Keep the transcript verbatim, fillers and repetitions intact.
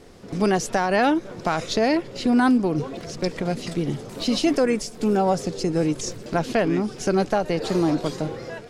Bună seara, pace și un an bun. Sper că va fi bine. Și ce doriți dumneavoastră, ce doriți? La fel, nu? Sănătatea e cel mai important.